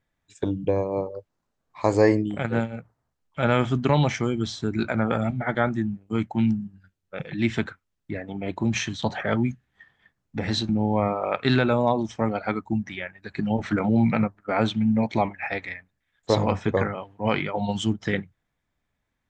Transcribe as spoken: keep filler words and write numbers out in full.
في الحزيني؟ انا انا في الدراما شويه، بس ال- انا اهم حاجه عندي ان هو يكون ليه فكره، يعني ما يكونش سطحي قوي، بحيث ان هو الا لو انا عاوز اتفرج على حاجه كوميدي يعني. لكن هو في العموم انا ببقى عايز منه اطلع من حاجه يعني، سواء فاهمك، اه. فكره او راي او منظور تاني.